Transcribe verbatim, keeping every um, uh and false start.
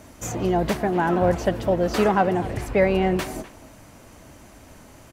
You know, different landlords had told us, you don't have enough experience.